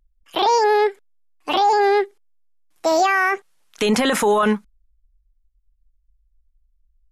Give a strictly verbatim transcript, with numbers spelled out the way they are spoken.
Ring. Ring. Det är jag. Din telefon.